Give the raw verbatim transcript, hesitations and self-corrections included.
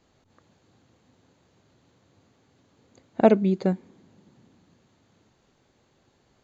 орбита